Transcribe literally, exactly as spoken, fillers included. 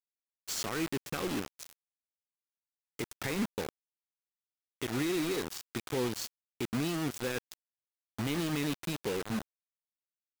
Sorry to tell you, it's painful. It really is, because it means that many, many people